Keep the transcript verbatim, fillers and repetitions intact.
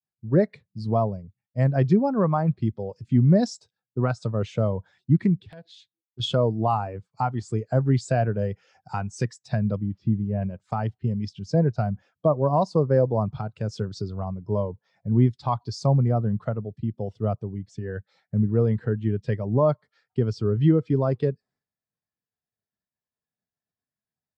Rick Zwelling. And I do want to remind people, if you missed the rest of our show, you can catch the show live, obviously every Saturday on six ten W T V N at five p.m. Eastern Standard Time, but we're also available on podcast services around the globe. And we've talked to so many other incredible people throughout the weeks here, and we really encourage you to take a look, give us a review if you like it.